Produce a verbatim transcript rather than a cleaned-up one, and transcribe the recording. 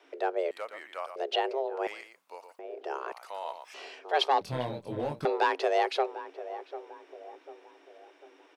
w w w dot the gentle way book dot com. First of all, Tom, welcome back to the actual.